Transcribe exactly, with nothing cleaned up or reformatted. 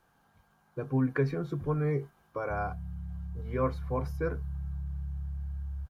La publicación supone para George Forster